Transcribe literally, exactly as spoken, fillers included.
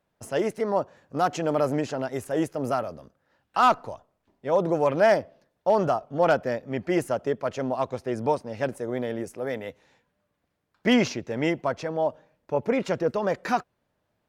sa istim načinom razmišljanja i sa istom zaradom? Ako je odgovor ne, onda morate mi pisati, pa ćemo, ako ste iz Bosne i Hercegovine ili iz Slovenije, pišite mi pa ćemo popričati o tome kako